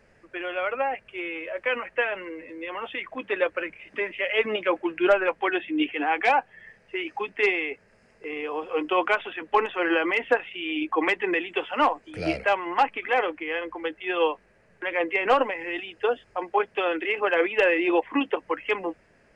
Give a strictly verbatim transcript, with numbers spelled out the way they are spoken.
pero la verdad es que acá no están, digamos, no se discute la preexistencia étnica o cultural de los pueblos indígenas. Acá se discute, eh, o, o en todo caso se pone sobre la mesa si cometen delitos o no. Claro. Y está más que claro que han cometido una cantidad enorme de delitos, han puesto en riesgo la vida de Diego Frutos, por ejemplo,